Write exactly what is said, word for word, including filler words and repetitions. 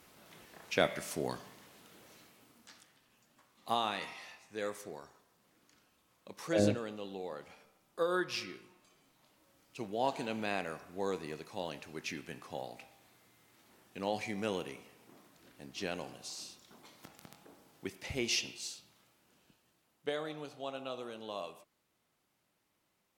Chapter four. I, therefore, a prisoner in the Lord, urge you to walk in a manner worthy of the calling to which you've been called, in all humility and gentleness, with patience, bearing with one another in love,